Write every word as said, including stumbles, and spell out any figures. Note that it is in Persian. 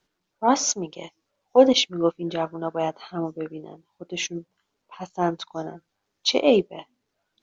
راست میگه. خودش میگفت این جوونا باید همو ببینن، خودشون پسند کنن. چه عیبه؟